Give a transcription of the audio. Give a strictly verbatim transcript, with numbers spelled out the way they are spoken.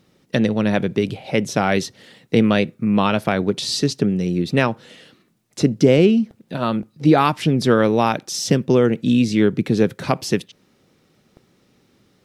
and they want to have a big head size, they might modify which system they use. Now, today, um, the options are a lot simpler and easier because of cups have